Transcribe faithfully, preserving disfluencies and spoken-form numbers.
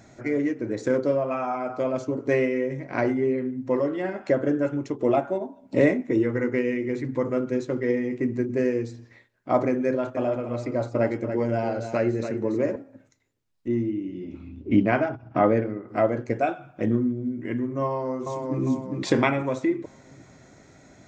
Oye, te deseo toda la, toda la suerte ahí en Polonia, que aprendas mucho polaco, ¿eh? Que yo creo que, que es importante eso, que, que intentes aprender las palabras básicas para que te puedas ahí desenvolver. Y, y nada, a ver, a ver qué tal. En, un, en unos semanas o así